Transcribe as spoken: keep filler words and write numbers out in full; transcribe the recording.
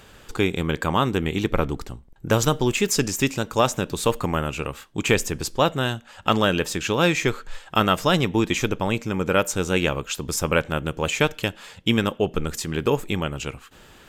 эм эль-командами или продуктом. Должна получиться действительно классная тусовка менеджеров. Участие бесплатное, онлайн для всех желающих, а на офлайне будет еще дополнительная модерация заявок, чтобы собрать на одной площадке именно опытных тимлидов и менеджеров.